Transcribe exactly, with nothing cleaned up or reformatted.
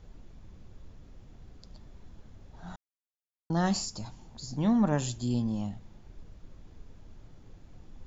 настя с днем рождения!